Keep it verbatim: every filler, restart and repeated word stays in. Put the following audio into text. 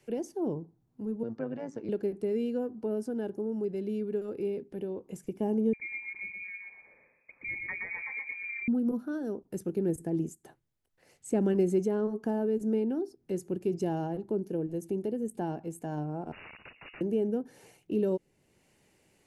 progreso, muy buen progreso. Y lo que te digo, puedo sonar como muy de libro, eh, pero es que cada niño muy mojado es porque no está lista. Si amanece ya cada vez menos, es porque ya el control de esfínteres está, está aprendiendo y lo